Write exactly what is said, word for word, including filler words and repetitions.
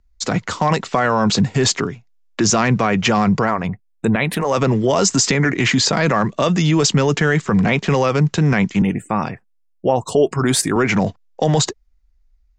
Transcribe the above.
iconic firearms in history. Designed by John Browning, the nineteen eleven was the standard issue sidearm of the U S military from nineteen eleven to nineteen eighty-five. While Colt produced the original, almost